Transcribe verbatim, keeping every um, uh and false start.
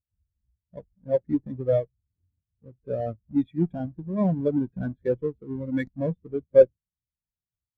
help, help you think about what uh, each of your time, because we're on a limited time schedule, so we want to make the most of it. But